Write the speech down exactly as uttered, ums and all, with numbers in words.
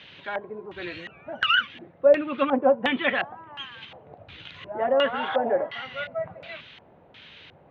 కాడికి ఇంకొకలేదు పైన కుక్కమంటే వద్దంటాడా ఎడవ చూసుకుంటాడు